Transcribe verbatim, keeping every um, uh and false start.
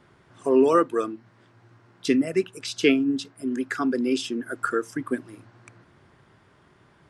Haloribram genetic exchange and recombination occur frequently.